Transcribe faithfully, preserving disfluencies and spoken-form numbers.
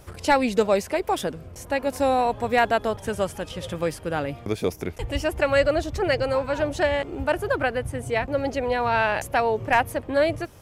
Chciał iść do wojska i poszedł. Z tego, co opowiada, to chce zostać jeszcze w wojsku dalej. Do siostry. Do siostra mojego narzeczonego. No uważam, że bardzo dobra decyzja. No będzie miała stałą pracę. No i to